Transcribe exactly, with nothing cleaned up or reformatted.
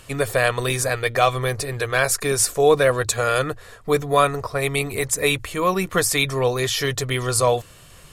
the families and the government in Damascus for their return, with one claiming it's a purely procedural issue to be resolved.